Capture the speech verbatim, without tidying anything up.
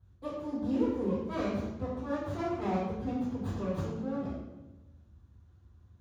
It flew beautifully at first, but towards sunrise the Prince could scarcely hold it.